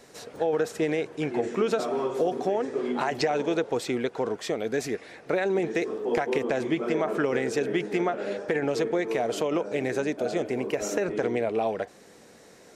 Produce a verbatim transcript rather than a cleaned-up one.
Obras tiene inconclusas o con hallazgos de posible corrupción. Es decir, realmente Caquetá es víctima, Florencia es víctima, pero no se puede quedar solo en esa situación, tiene que hacer terminar la obra.